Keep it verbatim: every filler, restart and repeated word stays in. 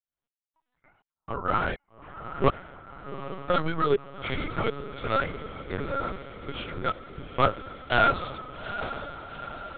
All right. Well, we really tonight in the Ask